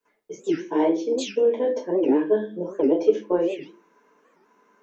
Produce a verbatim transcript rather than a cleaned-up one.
Ist die Veilchenschulter-Tangare noch relativ häufig.